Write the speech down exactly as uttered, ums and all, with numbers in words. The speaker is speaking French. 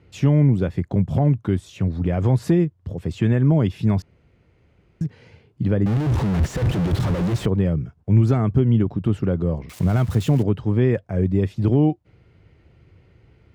nous a fait comprendre que si on voulait avancer professionnellement et financièrement, il valait mieux qu'on accepte de travailler sur Neom. On nous a un peu mis le couteau sous la gorge. On a l'impression de retrouver à E D F Hydro